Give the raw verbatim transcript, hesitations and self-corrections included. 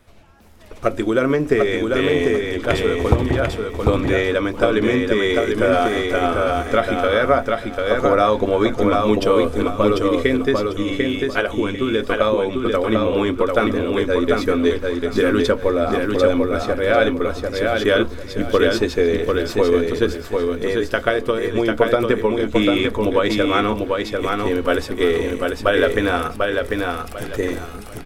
Particularmente, particularmente en el caso de Colombia, caso de Colombia donde lamentablemente, lamentablemente esta, esta trágica guerra, trágica guerra ha cobrado como víctimas muchos víctimas palos dirigentes, dirigentes, a la juventud le ha tocado un protagonismo muy importante en la dirección de, de la lucha por la, de la, lucha por la democracia real, por la democracia social y por el cese de por el fuego. Entonces, entonces destacar esto es muy importante porque aquí como país hermano, como país hermano, me parece que vale la pena, vale la pena.